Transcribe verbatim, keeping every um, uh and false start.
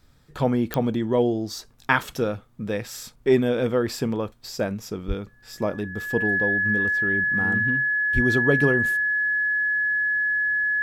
comedy comedy roles after this, in a, a very similar sense of the slightly befuddled old military man. Mm-hmm. He was a regular in